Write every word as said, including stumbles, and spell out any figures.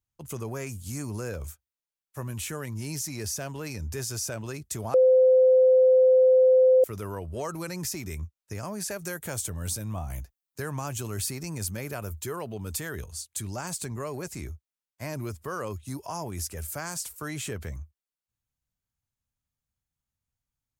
for the way you live. From ensuring easy assembly and disassembly to on- for their award-winning seating, they always have their customers in mind. Their modular seating is made out of durable materials to last and grow with you. And with Burrow, you always get fast, free shipping.